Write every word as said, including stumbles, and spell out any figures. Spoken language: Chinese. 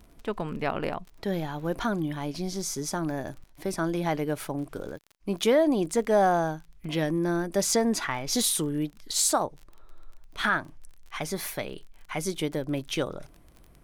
就跟我们聊聊。对啊，微胖女孩已经是时尚的非常厉害的一个风格了。你觉得你这个人呢的身材是属于瘦、胖，还是肥，还是觉得没救了？